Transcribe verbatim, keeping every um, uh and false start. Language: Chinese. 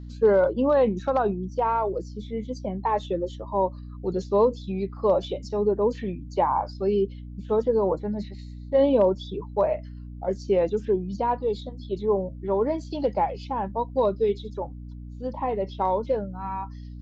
是因为你说到瑜伽，我其实之前大学的时候，我的所有体育课选修的都是瑜伽，所以你说这个我真的是深有体会。而且就是瑜伽对身体这种柔韧性的改善，包括对这种姿态的调整啊，